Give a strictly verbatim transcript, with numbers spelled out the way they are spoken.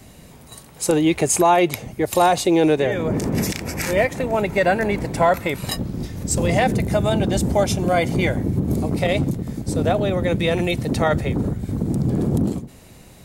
so that you can slide your flashing under there. We actually want to get underneath the tar paper. So we have to come under this portion right here, okay? So that way we're going to be underneath the tar paper.